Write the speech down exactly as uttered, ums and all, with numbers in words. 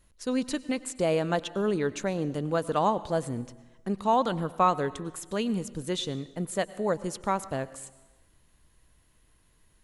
So he took next day a much earlier train than was at all pleasant, and called on her father to explain his position and set forth his prospects.